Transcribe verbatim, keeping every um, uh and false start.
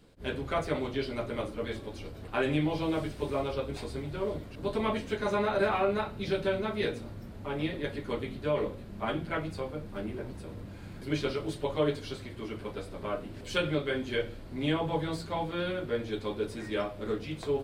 Edukacja młodzieży na temat zdrowia jest potrzebna, ale nie może ona być podlana żadnym sosem ideologicznym, bo to ma być przekazana realna i rzetelna wiedza, a nie jakiekolwiek ideologie, ani prawicowe, ani lewicowe. Myślę, że uspokoi tych wszystkich, którzy protestowali. Przedmiot będzie nieobowiązkowy, będzie to decyzja rodziców.